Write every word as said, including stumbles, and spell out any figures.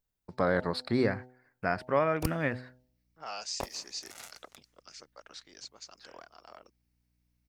Sopa de rosquilla. ¿La has probado alguna vez? Ah, sí, sí, sí. La, la sopa de rosquilla es bastante buena, la verdad.